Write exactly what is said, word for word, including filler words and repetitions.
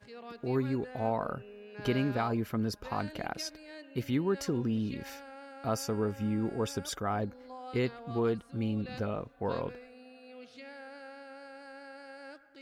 or you are getting value from this podcast, if you were to leave us a review or subscribe, it would mean the world.